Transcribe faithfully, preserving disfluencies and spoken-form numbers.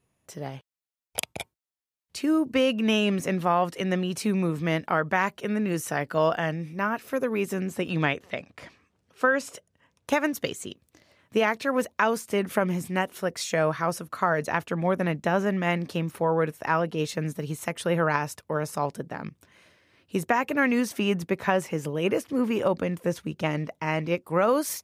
today. Two big names involved in the Me Too movement are back in the news cycle, and not for the reasons that you might think. First, Kevin Spacey. The actor was ousted from his Netflix show House of Cards after more than a dozen men came forward with allegations that he sexually harassed or assaulted them. He's back in our news feeds because his latest movie opened this weekend, and it grossed